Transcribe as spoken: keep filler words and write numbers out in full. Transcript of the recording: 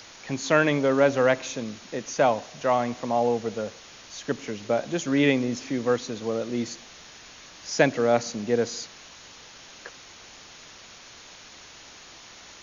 concerning the resurrection itself, drawing from all over the Scriptures. But just reading these few verses will at least center us and get us